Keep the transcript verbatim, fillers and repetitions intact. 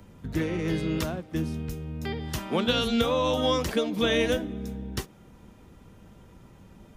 Days like this, when there's no one complaining,